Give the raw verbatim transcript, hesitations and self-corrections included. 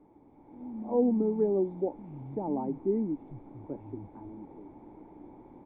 Oh, Marilla, what shall I do? questioned Paddington.